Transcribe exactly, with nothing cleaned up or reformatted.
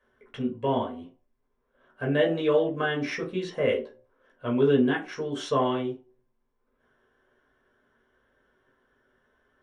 by. And then the old man shook his head, and with a natural sigh,